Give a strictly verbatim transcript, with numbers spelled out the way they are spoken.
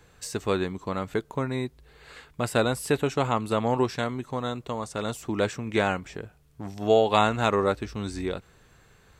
استفاده میکنن. فکر کنید مثلا سه تاشو همزمان روشن میکنن تا مثلا سولهشون گرم شه، واقعا حرارتشون زیاد.